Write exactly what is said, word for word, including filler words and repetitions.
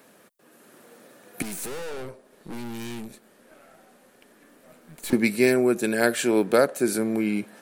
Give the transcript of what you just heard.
before we need to begin with an actual baptism, we